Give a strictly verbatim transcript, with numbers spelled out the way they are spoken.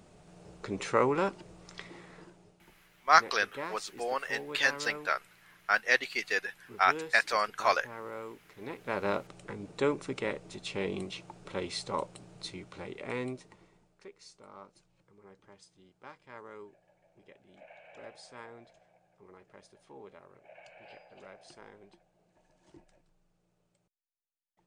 controller. Macklin was born in Kensington and educated at Eton College. Arrow, connect that up, and don't forget to change play stop to play end. Click start, and when I press the back arrow, we get the rev sound, and when I press the forward arrow, we get the rev sound.